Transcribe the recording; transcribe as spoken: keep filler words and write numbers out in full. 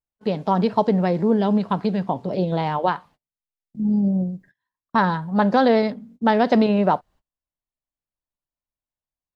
เปลี่ยนตอนที่เขาเป็นวัยรุ่น แล้วมีความคิดเป็นของตัวเองแล้วอะ อืม ค่ะ มันก็เลย มันก็จะมีแบบ